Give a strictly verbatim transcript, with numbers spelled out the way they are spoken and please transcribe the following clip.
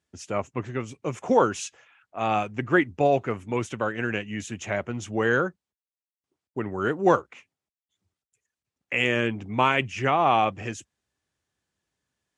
stuff, because of course, uh, the great bulk of most of our internet usage happens where? When we're at work. And my job has